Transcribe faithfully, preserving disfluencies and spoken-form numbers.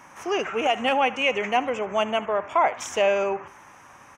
fluke. We had no idea. Their numbers are one number apart. So